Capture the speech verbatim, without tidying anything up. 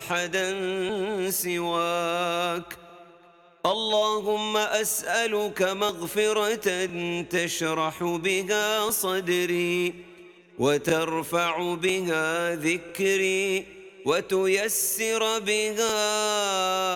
أحدا سواك. اللهم أسألك مغفرة تشرح بها صدري وترفع بها ذكري وتيسر بها